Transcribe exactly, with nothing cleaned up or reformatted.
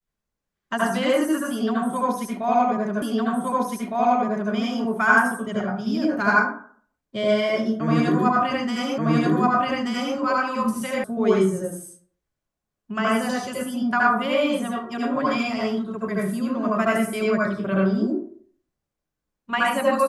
Às vezes, assim, não sou psicóloga também, não sou psicóloga também, eu faço terapia, tá? É, então eu estou aprendendo, eu estou aprendendo a me observar coisas. Mas acho que, assim, talvez, eu, eu não olhei aí no teu perfil, não apareceu aqui para mim, mas é